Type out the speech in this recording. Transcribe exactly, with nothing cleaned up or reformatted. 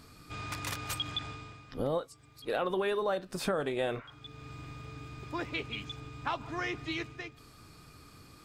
Well, let's, let's get out of the way of the light at the turret again. Please! How great do you think...